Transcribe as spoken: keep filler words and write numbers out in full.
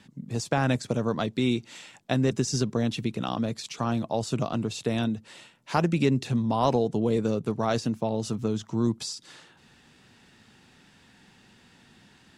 Hispanics, whatever it might be, and that this is a branch of economics trying also to understand how to begin to model the way the, the rise and falls of those groups